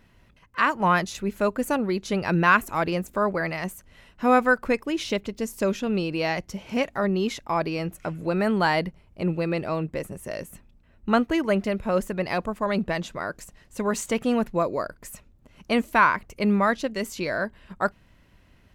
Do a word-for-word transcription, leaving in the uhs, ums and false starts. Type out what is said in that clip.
At launch, we focused on reaching a mass audience for awareness, however, quickly shifted to social media to hit our niche audience of women-led and women-owned businesses. Monthly LinkedIn posts have been outperforming benchmarks, so we're sticking with what works. In fact, in March of this year, our